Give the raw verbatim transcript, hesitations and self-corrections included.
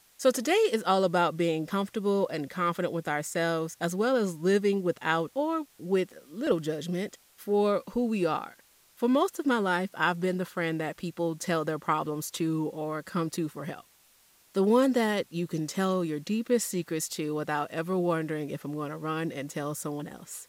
So today is all about being comfortable and confident with ourselves, as well as living without or with little judgment for who we are. For most of my life, I've been the friend that people tell their problems to or come to for help. The one that you can tell your deepest secrets to without ever wondering if I'm going to run and tell someone else.